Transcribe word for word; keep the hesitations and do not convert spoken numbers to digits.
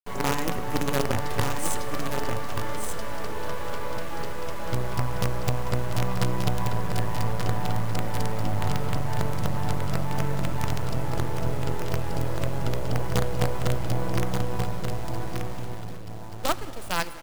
Live video webcast. Welcome to Sagas.